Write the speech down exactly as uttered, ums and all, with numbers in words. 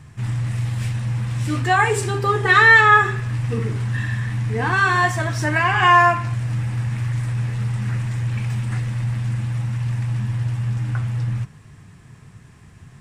So guys, luto na! Yeah, sarap-sarap!